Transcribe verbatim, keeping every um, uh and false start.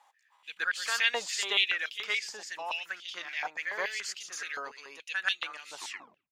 The percentage stated of cases involving kidnapping varies considerably depending on the